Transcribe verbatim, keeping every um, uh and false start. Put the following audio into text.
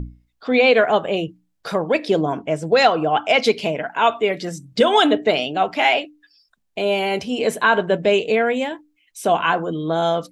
creator of a curriculum as well, y'all, educator out there just doing the thing, okay? And he is out of the Bay Area. So I would love